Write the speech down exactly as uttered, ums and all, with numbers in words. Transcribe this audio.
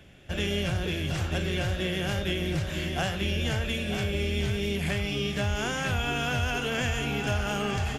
علي علي علي علي علي علي علي حيدر حيدر